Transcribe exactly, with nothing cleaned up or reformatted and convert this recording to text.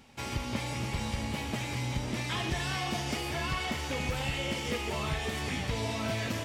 I know it's not the way it was before.